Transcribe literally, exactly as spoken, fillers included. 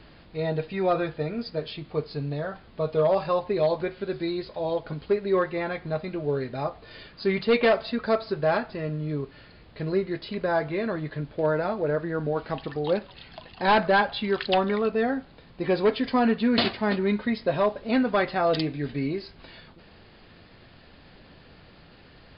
and a few other things that she puts in there, but they're all healthy, all good for the bees, all completely organic, nothing to worry about. So you take out two cups of that, and you can leave your tea bag in, or you can pour it out, whatever you're more comfortable with. Add that to your formula there, because what you're trying to do is you're trying to increase the health and the vitality of your bees.